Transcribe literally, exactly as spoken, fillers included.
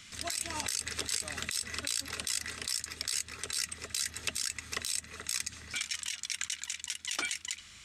Watch out!